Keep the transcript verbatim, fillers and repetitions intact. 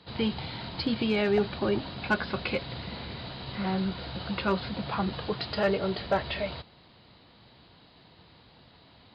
the T V aerial point plug socket, um, the controls for the pump, or to turn it onto battery.